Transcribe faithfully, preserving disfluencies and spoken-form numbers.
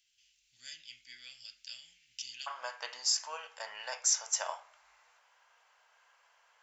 Grand Imperial Hotel, Geylang Methodist School and Lex Hotel.